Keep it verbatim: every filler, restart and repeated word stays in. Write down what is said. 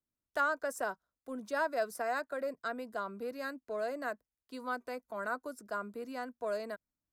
तांक आसा पूण ज्या वेवसाया कडेन आमी गांभिऱ्यान पळयनात किंवा ते कोणाकूच गांभिऱ्यान पळयना